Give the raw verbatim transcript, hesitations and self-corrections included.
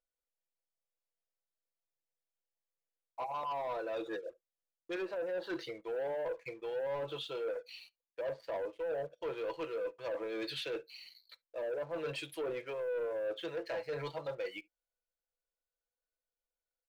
哦，了解。因为夏天是挺多挺多，就是比较小众或者或者不小众，就是呃让他们去做一个，就能展现出他们每一